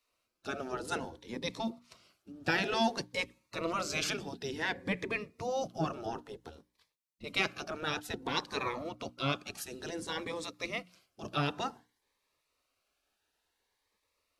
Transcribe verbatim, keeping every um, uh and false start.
Conversion होती है। देखो डायलॉग एक कन्वर्सेशन होती है बिटवीन टू और मोर पीपल, ठीक है। अगर मैं आपसे बात कर रहा हूं तो आप एक सिंगल इंसान भी हो सकते हैं और आप